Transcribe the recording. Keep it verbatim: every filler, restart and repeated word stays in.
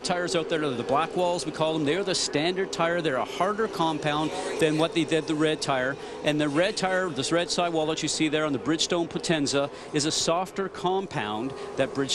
Tires out there are the black walls, we call them. They're the standard tire. They're a harder compound than what they did the red tire. And the red tire, this red sidewall that you see there on the Bridgestone Potenza, is a softer compound that Bridgestone